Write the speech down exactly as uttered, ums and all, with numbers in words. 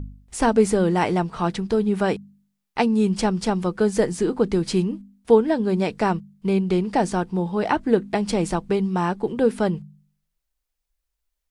Sao bây giờ lại làm khó chúng tôi như vậy? Anh nhìn chằm chằm vào cơn giận dữ của Tiểu Chính, vốn là người nhạy cảm nên đến cả giọt mồ hôi áp lực đang chảy dọc bên má cũng đôi phần.